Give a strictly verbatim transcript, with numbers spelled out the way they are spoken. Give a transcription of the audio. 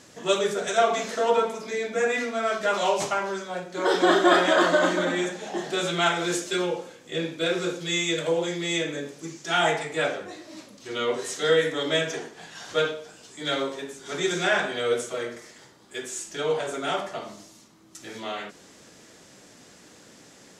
Let me say, and I'll be curled up with me in bed, even when I've got Alzheimer's and I don't know who I am or who it is. It doesn't matter, they're still in bed with me and holding me, and then we die together. You know, it's very romantic. But, you know, it's, but even that, you know, it's like, it still has an outcome in mind.